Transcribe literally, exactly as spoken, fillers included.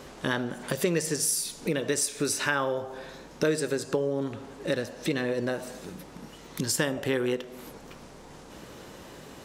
And I think this is, you know, this was how those of us born at a, you know, in the, in the same period